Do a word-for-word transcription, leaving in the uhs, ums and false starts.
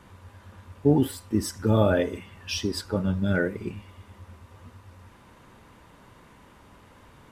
Who's this guy she's gonna marry?